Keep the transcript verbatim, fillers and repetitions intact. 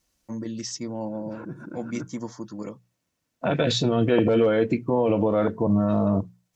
un bellissimo obiettivo futuro. Eh beh, se no anche a livello etico lavorare con, eh,